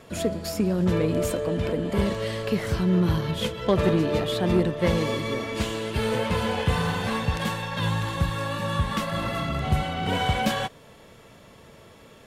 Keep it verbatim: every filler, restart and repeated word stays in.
Tu seducción me hizo comprender que jamás podría salir de ellos.